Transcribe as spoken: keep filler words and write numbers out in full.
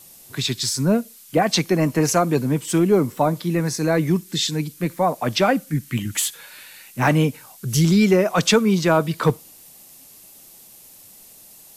bakış açısını. Gerçekten enteresan bir adam. Hep söylüyorum, Funky ile mesela yurt dışına gitmek falan acayip büyük bir lüks. Yani diliyle açamayacağı bir kapı